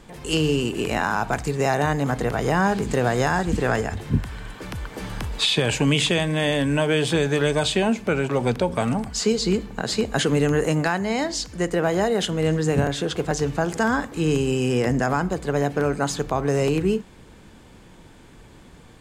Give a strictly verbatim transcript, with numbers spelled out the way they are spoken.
I a partir d'ara anem a treballar i treballar i treballar. Se assumeixen noves delegacions, però és el que toca, no? Sí, sí, sí. Assumirem en ganes de treballar i assumirem les delegacions que facin falta i endavant per treballar per al nostre poble d'Ibi.